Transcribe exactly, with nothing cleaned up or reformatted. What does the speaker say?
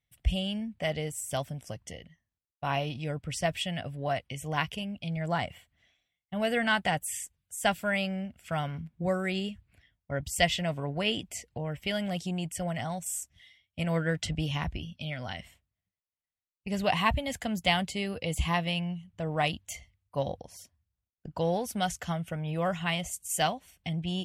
pain that is self-inflicted by your perception of what is lacking in your life. And whether or not that's suffering from worry or obsession over weight or feeling like you need someone else in order to be happy in your life. Because what happiness comes down to is having the right goals. The goals must come from your highest self and be